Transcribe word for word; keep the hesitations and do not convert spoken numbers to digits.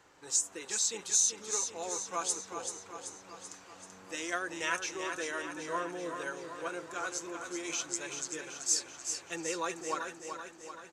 They just seem to scoot all across the pool. They are natural, they are normal, they're one of God's little creations that He's given us. And they like water.